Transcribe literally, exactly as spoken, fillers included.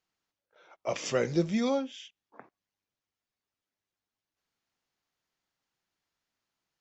A friend of yours?